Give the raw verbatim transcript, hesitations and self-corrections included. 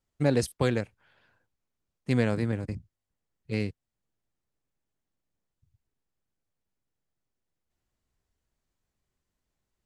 El spoiler. Dímelo, dímelo, dímelo. Eh,